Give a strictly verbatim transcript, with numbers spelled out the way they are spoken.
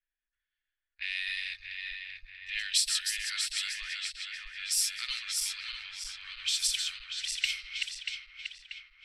Their story has to be like this. I don't want to call it my sister.